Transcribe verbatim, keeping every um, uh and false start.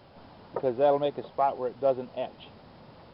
because that'll make a spot where it doesn't etch.